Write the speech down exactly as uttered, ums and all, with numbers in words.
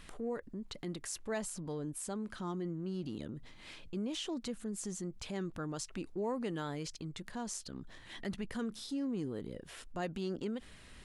important and expressible in some common medium, initial differences in temper must be organized into custom and become cumulative by being imitated